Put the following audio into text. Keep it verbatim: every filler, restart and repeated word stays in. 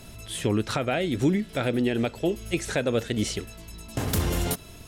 sur le travail voulu par Emmanuel Macron, extrait dans votre édition.